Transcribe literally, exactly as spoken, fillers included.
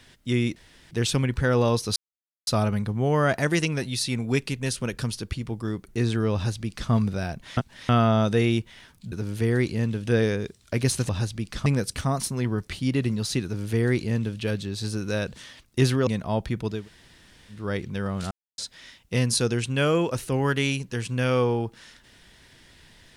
You, there's so many parallels to Sodom and Gomorrah. Everything that you see in wickedness when it comes to people group Israel has become that. Uh, they, at the very end of the, I guess the has become thing that's constantly repeated, and you'll see it at the very end of Judges, is that Israel and all people did right in their own eyes. And so there's no authority, there's no